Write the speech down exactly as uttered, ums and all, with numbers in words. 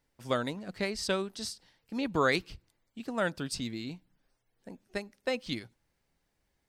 of learning, okay? So just give me a break. You can learn through T V. Thank, thank, thank you.